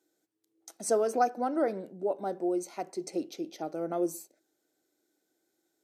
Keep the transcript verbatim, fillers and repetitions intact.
So I was like wondering what my boys had to teach each other, and I was